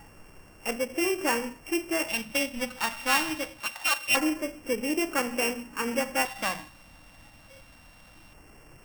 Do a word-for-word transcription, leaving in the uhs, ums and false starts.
At the same time, Twitter and Facebook are trying to attract audiences to video content on their platform.